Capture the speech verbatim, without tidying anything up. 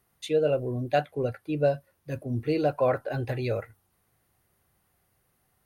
de la voluntat col·lectiva de complir l'acord anterior.